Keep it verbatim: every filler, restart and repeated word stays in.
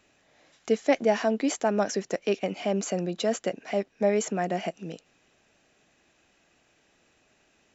they fed their hungry stomachs with the egg and Ham Sandwiches that Mary's mother had made